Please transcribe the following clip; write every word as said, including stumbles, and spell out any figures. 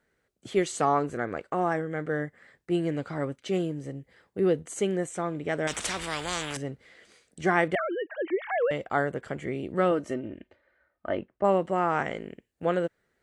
hear songs and I'm like, oh, I remember being in the car with James and we would sing this song together at the top of our lungs and drive down are the country roads and like blah blah blah. And one of the